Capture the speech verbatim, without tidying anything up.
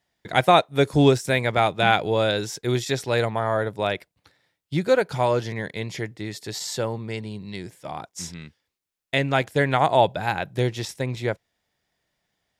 I thought the coolest thing about that was it was just laid on my heart of like, you go to college and you're introduced to so many new thoughts. Mm-hmm. And like, they're not all bad. They're just things you have